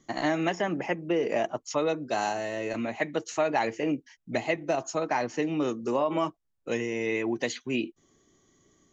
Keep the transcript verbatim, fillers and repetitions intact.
انا مثلا بحب اتفرج ع- لما بحب اتفرج على فيلم، بحب اتفرج على فيلم دراما آه، وتشويق.